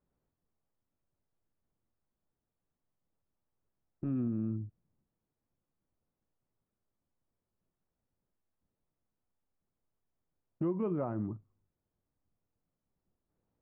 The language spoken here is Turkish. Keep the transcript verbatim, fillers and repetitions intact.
Hmm. Google Drive mı?